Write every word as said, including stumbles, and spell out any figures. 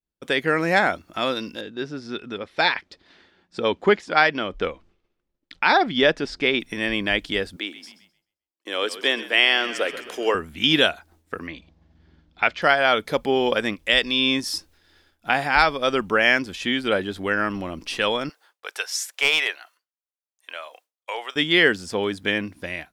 what they currently have. I, this is a, a fact. So, quick side note, though. I have yet to skate in any Nike S Bs. You know, it's been Vans like Pura Vida for me. I've tried out a couple, I think, Etnies. I have other brands of shoes that I just wear them when I'm chilling. But to skate in them, you know, over the years, it's always been Vans.